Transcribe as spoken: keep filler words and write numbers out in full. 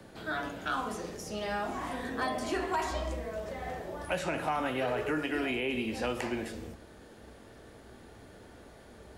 haunted houses, you know. Uh, did you have a question? I just want to comment, yeah, like during the early eighties, that was the biggest